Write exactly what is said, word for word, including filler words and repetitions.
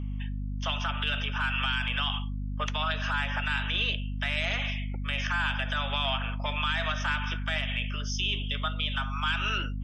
สองสามเดือนที่ผ่านมานี่เนาะเพิ่นบ่ให้ขายขนาดนี้แต่แม่ค้าก็เจ้าว่าความหมายว่าสามสิบแปดนี่คือซีนแต่มันมีน้ำมัน